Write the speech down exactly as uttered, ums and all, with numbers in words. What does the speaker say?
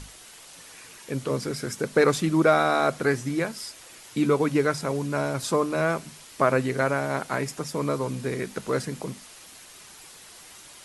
Entonces, este, pero sí dura tres días y luego llegas a una zona para llegar a, a esta zona donde te puedes encontrar